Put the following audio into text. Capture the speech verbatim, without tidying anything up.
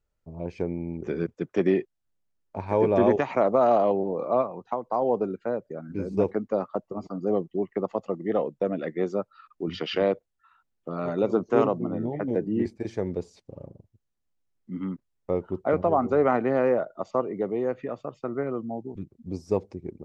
عشان ت- تبتدي احاول تبتدي أعو... تحرق بقى، او اه وتحاول تعوض اللي فات يعني، لانك بالظبط. انت خدت مثلا زي ما بتقول كده فتره كبيره قدام الاجهزه بالظبط. والشاشات، اكل فلازم تهرب وشرب من ونوم الحته وبلاي دي. ستيشن بس ف... مهم. فكنت ايوه عايز طبعا، زي ما ليها هي اثار ايجابيه في اثار سلبيه للموضوع. ب- بالظبط كده.